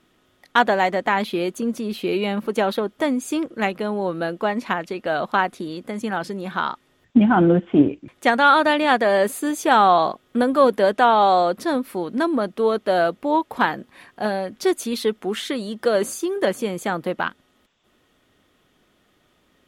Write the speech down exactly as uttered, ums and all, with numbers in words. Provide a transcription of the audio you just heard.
阿德莱德大学经济学院副教授邓欣来跟我们观察这个话题。邓欣老师你好。你好 Lucy。 讲到澳大利亚的私校能够得到政府那么多的拨款，呃，这其实不是一个新的现象，对吧？